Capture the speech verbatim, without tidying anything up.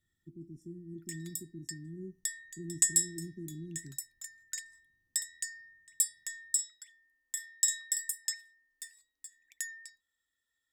Contratación altamente personal registrada íntegramente.